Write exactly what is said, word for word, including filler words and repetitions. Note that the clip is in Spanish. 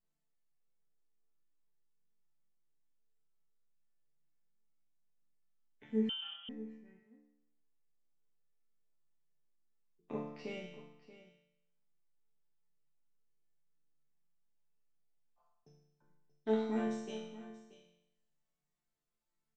Ok. Ajá, sí.